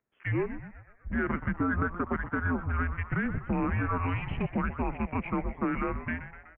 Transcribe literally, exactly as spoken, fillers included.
¿Quién? Que respecto de la desaparecida de dos mil veintitrés todavía no lo hizo, por eso nosotros llevamos adelante